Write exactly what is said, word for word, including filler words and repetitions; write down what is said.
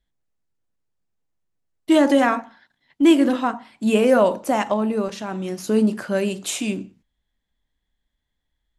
对呀，对呀，那个的话也有在欧六上面，所以你可以去。